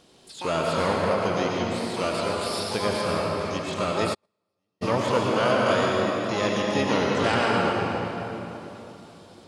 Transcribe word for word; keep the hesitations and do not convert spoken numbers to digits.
Situation, quand tu as vécu une situation stressante, et tu t'en es non seulement à, et à l'idée d'un calme